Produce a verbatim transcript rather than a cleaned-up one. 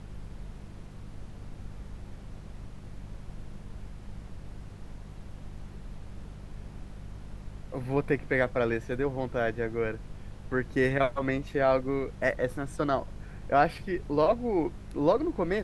Eu vou ter que pegar pra ler, você deu vontade agora. Porque realmente é algo. É, é sensacional. Eu acho que logo, logo no começo.